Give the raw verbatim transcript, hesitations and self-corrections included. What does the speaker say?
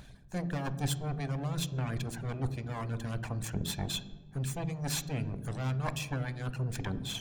Thank God this will be the last night of her looking on at our conferences, and feeling the sting of our not showing our confidence